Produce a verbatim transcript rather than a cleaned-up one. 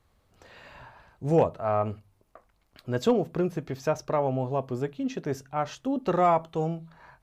Вот. А на цьому, в принципі, вся справа могла б і закінчитись, аж тут раптом